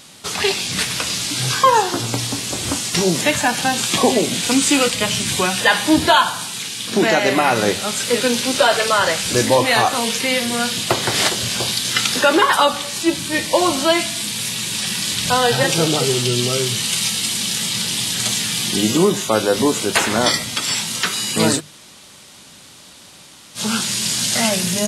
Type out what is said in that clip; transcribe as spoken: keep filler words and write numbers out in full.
Fait que ça fasse oh. Comme si votre cache de quoi. La puta. Puta ben, de madre. C'est une puta de madre. Mais bon, mais à compter, moi. Comment as-tu pu oser enlever ça? Il est doux de faire de la bouffe, le petit man. Ouais. Hey,